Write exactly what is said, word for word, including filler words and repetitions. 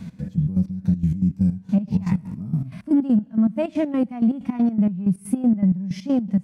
që bëhet nga kaq vite. E qartë. Fundim, më the që në Itali ka një ndërgjegjësi dhe ndryshim të